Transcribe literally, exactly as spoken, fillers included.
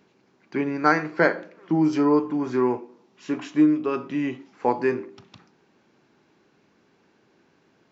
twenty-nine February two thousand twenty, sixteen thirty fourteen.